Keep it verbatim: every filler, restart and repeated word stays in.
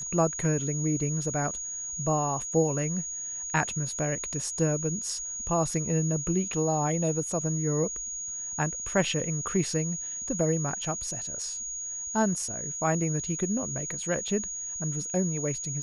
blood-curdling readings about bar falling, atmospheric disturbance passing in an oblique line over southern Europe, and pressure increasing to very much upset us. And so, finding that he could not make us wretched, and was only wasting his